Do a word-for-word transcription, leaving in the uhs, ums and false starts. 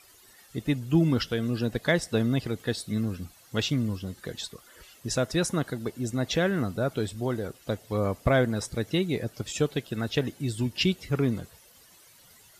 И ты думаешь, что им нужно это качество, а им нахер это качество не нужно. Вообще не нужно это качество. И, соответственно, как бы изначально, да, то есть более так правильная стратегия, это все-таки вначале изучить рынок.